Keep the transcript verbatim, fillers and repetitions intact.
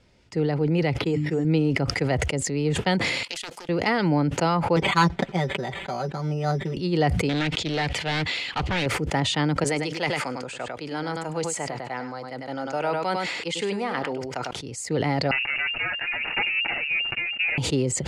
tőle, hogy mire készül még a következő évben, és akkor ő elmondta, hogy hát ez lesz az, ami az életének, illetve a pályafutásának az egyik legfontosabb pillanata, hogy szerepel majd ebben a darabban, és ő nyár óta készül erre. Nehéz